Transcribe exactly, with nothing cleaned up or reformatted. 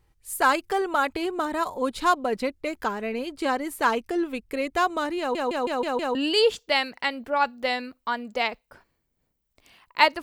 Cycle માટે મારા ઓછા બજેટને કારણે જ્યારે સાયકલ વિક્રેતા મારી અવગણના કરે છે ત્યારે મને નિરાશા થાય છે.